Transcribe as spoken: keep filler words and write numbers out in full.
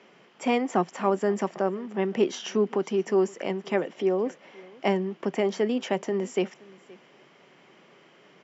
Tens of thousands of them rampage through potatoes and carrot fields and potentially threaten the safety